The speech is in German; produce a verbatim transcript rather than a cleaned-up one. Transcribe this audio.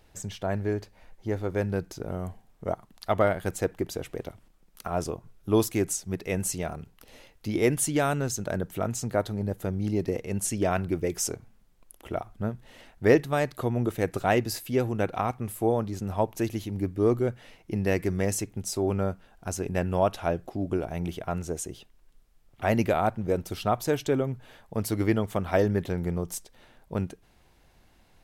Das ist ein Steinwild hier verwendet. Äh, ja, aber Rezept gibt es ja später. Also, los geht's mit Enzian. Die Enziane sind eine Pflanzengattung in der Familie der Enzian-Gewächse. Klar, ne? Weltweit kommen ungefähr dreihundert bis vierhundert Arten vor und die sind hauptsächlich im Gebirge in der gemäßigten Zone, also in der Nordhalbkugel eigentlich ansässig. Einige Arten werden zur Schnapsherstellung und zur Gewinnung von Heilmitteln genutzt. Und